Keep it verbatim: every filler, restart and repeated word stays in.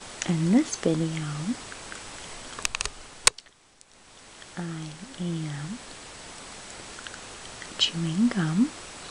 In this video, I am chewing gum.